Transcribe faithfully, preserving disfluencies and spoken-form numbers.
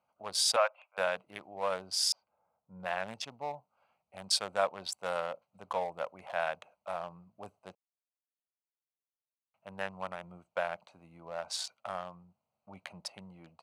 was such that it was manageable, and so that was the the goal that we had um, with the. And then when I moved back to the U S, um, we continued